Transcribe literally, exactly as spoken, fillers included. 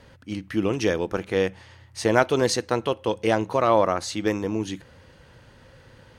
il più longevo, perché se è nato nel settantotto e ancora ora si vende musica